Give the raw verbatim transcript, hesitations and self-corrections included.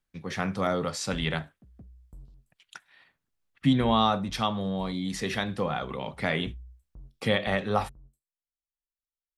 cinquecento euro a salire, fino a, diciamo, i seicento euro, ok? Che è la